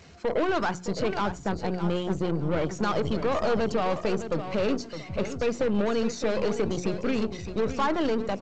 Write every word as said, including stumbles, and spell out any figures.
for all of us to check out some amazing works. Now, if you go over to our Facebook page, Expresso Morning Show S A B C three, you'll find a link that